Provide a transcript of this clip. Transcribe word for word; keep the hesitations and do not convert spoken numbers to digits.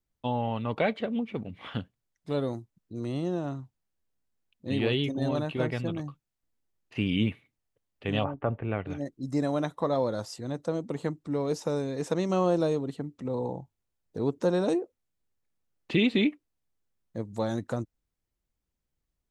No, no cacha mucho, pues. Claro, mira, eh, Y yo igual ahí tiene como buenas que iba quedando canciones. loco. Sí, tenía Mira, bastantes, la verdad. tiene, y tiene buenas colaboraciones también, por ejemplo, esa, de- esa misma de Eladio, por ejemplo, ¿te gusta el Eladio? Sí, sí. Es buen cantante.